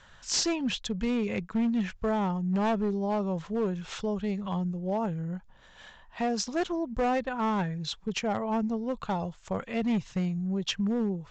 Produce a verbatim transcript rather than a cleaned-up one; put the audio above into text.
It seems to be a greenish brown, knobby log of wood floating on the water, has little bright eyes which are on the lookout for anything which moves.